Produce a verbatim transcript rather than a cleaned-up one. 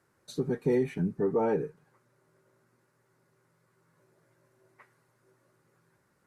Justification provided.